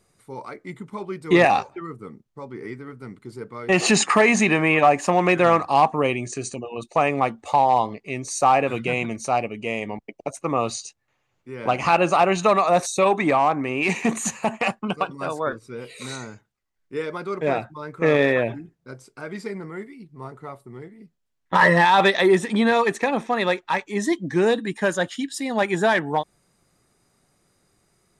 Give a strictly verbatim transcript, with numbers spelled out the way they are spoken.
For you could probably do yeah. either of them, probably either of them because they're both. It's just crazy to me. Like someone made their own operating system and was playing like Pong inside of a game, inside of a game. I'm like, that's the most. Yeah. Like, how does I just don't know? That's so beyond me. It's not that works. No. Yeah, my daughter plays yeah. Minecraft. Yeah, yeah, yeah. That's. Have you seen the movie Minecraft? The movie. I have it. Is you know? It's kind of funny. Like, I is it good? Because I keep seeing like, is it ironic?